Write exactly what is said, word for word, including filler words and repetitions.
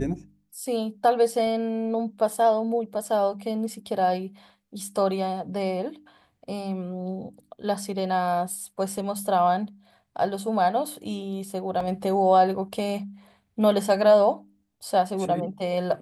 ¿Tienes? Sí, tal vez en un pasado muy pasado que ni siquiera hay historia de él, em, las sirenas pues se mostraban a los humanos y seguramente hubo algo que no les agradó, o sea, Sí. seguramente